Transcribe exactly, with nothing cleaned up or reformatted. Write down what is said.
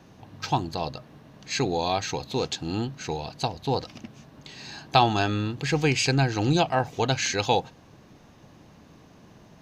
创造的，是我所做成、所造作的。当我们不是为神的荣耀而活的时候，